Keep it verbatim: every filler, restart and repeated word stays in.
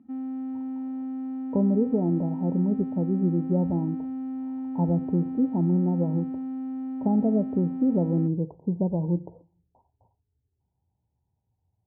Omu Uganda harimu ebika bibiri by'abantu, Abatuusi hamwe n'Abahutu, kandi Abatuusi baboneire kukiza Abahutu.